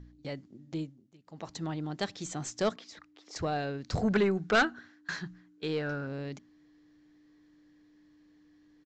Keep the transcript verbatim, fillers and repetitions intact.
il y a des, des comportements alimentaires qui s'instaurent, qu'ils, qu'ils soient euh, troublés ou pas. Et euh,